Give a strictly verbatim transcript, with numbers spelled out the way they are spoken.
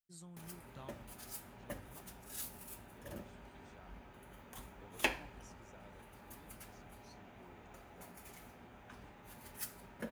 Horizon New Dawn. Eu vou dar uma pesquisada aqui, se possível.